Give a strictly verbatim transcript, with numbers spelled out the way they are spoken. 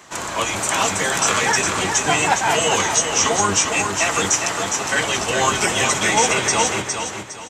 Now parents of identical twin boys, George and Everett, apparently born yesterday.